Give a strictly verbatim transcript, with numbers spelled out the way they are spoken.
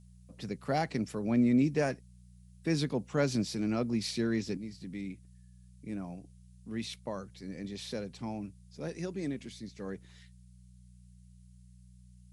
to the Kraken for when you need that physical presence in an ugly series that needs to be, you know, re-sparked and, and just set a tone. So that, he'll be an interesting story.